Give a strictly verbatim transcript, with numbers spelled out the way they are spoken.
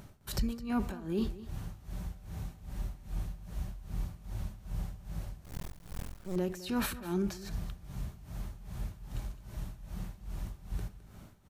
softening your belly. Relax your front.